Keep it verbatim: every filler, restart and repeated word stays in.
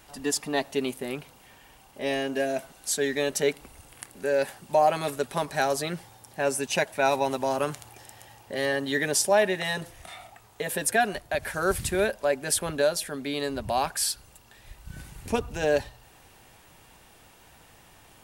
to disconnect anything. And uh, so you're going to take the bottom of the pump housing, has the check valve on the bottom, and you're going to slide it in. If it's got an, a curve to it, like this one does from being in the box, put the